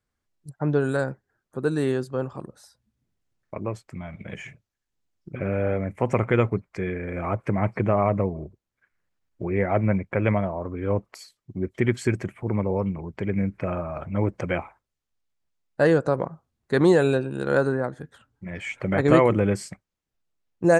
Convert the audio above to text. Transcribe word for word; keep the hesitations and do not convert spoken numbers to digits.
الحمد لله. فاضل لي اسبوعين وخلص. خلاص تمام ماشي. آه من فترة كده كنت آه، قعدت معاك كده قعدة و... وإيه قعدنا نتكلم عن العربيات، وجبت لي في سيرة الفورمولا واحد وقلت لي إن أنت ناوي تتابعها. ايوه طبعا. جميله ال- الرياضه دي على فكره. ماشي، تابعتها عجبتني. ولا لسه؟ لا،